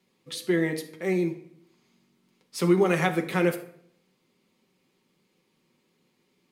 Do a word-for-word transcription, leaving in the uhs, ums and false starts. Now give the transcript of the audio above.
experience pain. So we want to have the kind of